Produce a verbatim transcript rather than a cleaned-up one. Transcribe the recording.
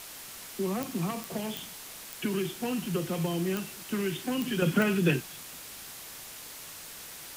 will have to have cause to respond to Doctor Bawumia, to respond to the president.